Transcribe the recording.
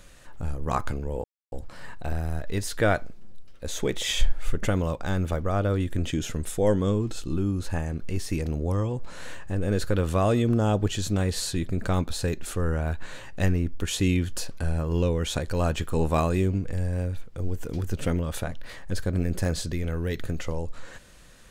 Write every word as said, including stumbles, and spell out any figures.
uh, rock and roll. Uh, it's got a switch for tremolo and vibrato. You can choose from four modes: loose, ham, A C, and whirl. And then it's got a volume knob, which is nice, so you can compensate for uh, any perceived uh, lower psychological volume uh, with with the tremolo effect. And it's got an intensity and a rate control.